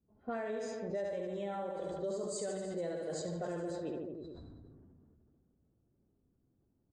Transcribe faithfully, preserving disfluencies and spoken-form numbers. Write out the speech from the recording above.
Harris ya tenía otras dos opciones de adaptación para los videos.